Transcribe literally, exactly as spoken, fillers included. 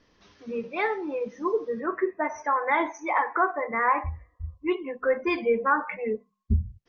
Les derniers jours de l'occupation nazie à Copenhague furent du côté des vaincus.